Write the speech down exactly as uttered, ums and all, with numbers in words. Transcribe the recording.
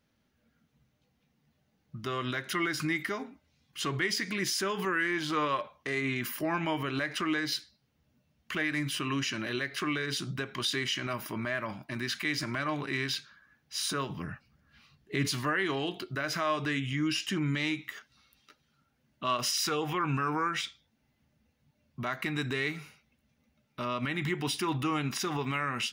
The electroless nickel. So basically silver is a, a form of electroless plating solution, electroless deposition of a metal. In this case, the metal is silver. It's very old. That's how they used to make uh, silver mirrors back in the day. Uh, many people still doing silver mirrors